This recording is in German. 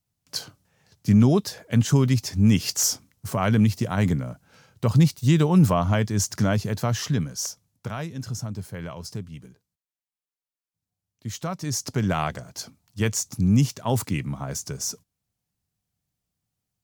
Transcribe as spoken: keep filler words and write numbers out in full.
Die Not entschuldigt nichts, vor allem nicht die eigene. Doch nicht jede Unwahrheit ist gleich etwas Schlimmes. Drei interessante Fälle aus der Bibel. Die Stadt ist belagert. Jetzt nicht aufgeben, heißt es.